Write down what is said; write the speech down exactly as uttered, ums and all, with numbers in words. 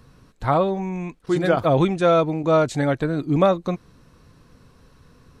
다음 후임자 진행, 아, 후임자분과 진행할 때는 음악은